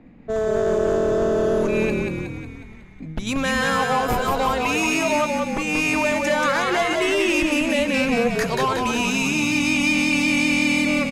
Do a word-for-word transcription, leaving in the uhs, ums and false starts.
بما غفر لي ربي وجعلني من المكرمين